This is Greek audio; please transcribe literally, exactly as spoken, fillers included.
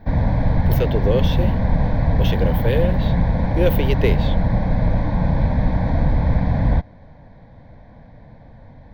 που θα του δώσει ο συγγραφέας ή ο αφηγητής.